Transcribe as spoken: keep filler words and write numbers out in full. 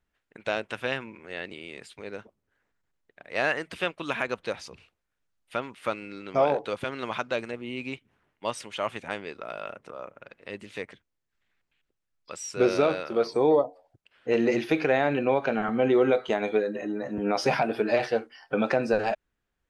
انت انت فاهم يعني اسمه ايه ده؟ يعني انت فاهم كل حاجة بتحصل. فاهم، فن اه. تبقى فاهم إن لما حد اجنبي يجي مصر مش عارف يتعامل، آه، تبقى هي دي الفكرة. بس بالظبط. آه، بس هو ال- الفكره يعني ان هو كان عمال يقول لك يعني في ال- ال- النصيحه اللي في الاخر لما كان زهقان